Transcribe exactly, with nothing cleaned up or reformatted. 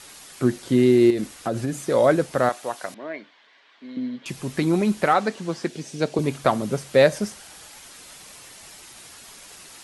Porque às vezes você olha para a placa-mãe e, tipo, tem uma entrada que você precisa conectar uma das peças.